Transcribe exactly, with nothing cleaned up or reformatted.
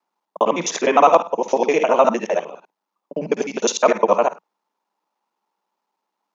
Al mig cremava el foguer arrelat de terra, un petit espai quadrat.